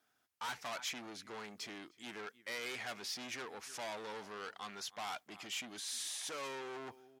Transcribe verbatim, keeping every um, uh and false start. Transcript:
I thought she was going to either A, have a seizure or fall over on the spot because she was so